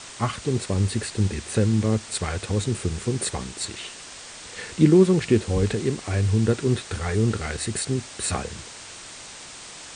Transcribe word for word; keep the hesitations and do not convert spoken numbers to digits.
achtundzwanzigsten Dezember zweitausendfünfundzwanzig. Die Losung steht heute im hundertdreiunddreißigsten Psalm.